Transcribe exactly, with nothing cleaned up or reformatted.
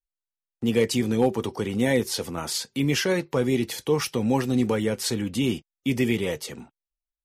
Негативный опыт укореняется в нас и мешает поверить в то, что можно не бояться людей и доверять им.